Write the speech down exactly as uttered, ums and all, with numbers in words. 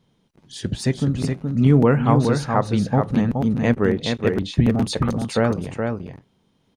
Subsequently, Subsequently new warehouses, new warehouses have been opened in average every three months across Australia. Australia.